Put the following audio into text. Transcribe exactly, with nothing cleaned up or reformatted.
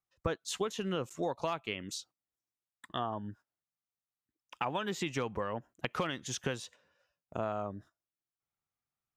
But switching to the four o'clock games, um, I wanted to see Joe Burrow. I couldn't just because um,